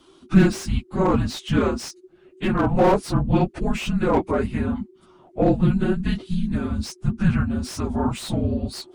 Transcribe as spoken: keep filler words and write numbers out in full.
Bessie, God is just, and our lots are well portioned out by him, although none but he knows the bitterness of our souls.